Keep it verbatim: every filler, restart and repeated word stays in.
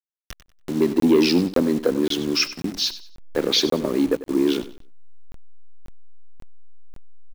Invendria juntament amb els meus fills per la seva maleïda puresa.